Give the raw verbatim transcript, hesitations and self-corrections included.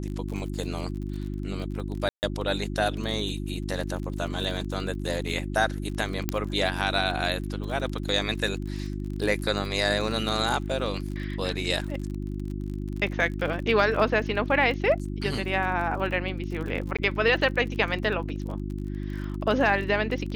tipo como que no, no me preocuparía por alistarme y, y teletransportarme al evento donde debería estar y también por viajar a, a estos lugares, porque obviamente el- la economía de uno no da, pero podría. Exacto. Igual, o sea, si no fuera ese, yo sería volverme invisible, porque podría ser prácticamente lo mismo. O sea, literalmente si